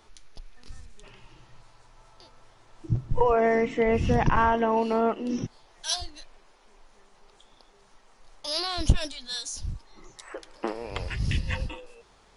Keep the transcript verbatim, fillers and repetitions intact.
Or should I say I don't know nothing? Uh, well, no, I'm trying to do this.